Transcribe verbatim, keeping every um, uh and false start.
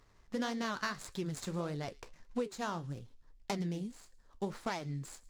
Then I now ask you, Mister Roylake, which are we? Enemies or friends?